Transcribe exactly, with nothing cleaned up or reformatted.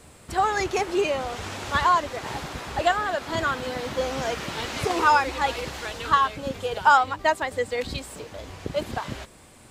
Totally give you my autograph. Like, I don't have a pen on me or anything, like, seeing how I'm, like, half naked. Oh, my, that's my sister. She's stupid. It's fine.